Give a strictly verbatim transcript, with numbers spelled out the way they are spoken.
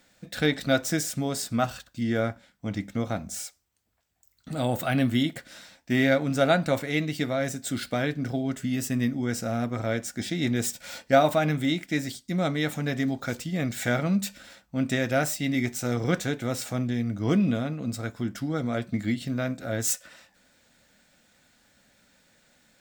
trägt Narzissmus, Machtgier und Ignoranz. Auf einem Weg, der unser Land auf ähnliche Weise zu spalten droht, wie es in den U S A bereits geschehen ist. Ja, auf einem Weg, der sich immer mehr von der Demokratie entfernt und der dasjenige zerrüttet, was von den Gründern unserer Kultur im alten Griechenland als